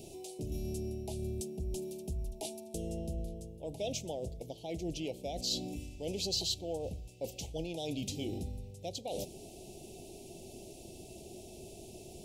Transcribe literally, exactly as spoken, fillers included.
Our benchmark of the Hydro G F X renders us a score of twenty ninety-two. That's about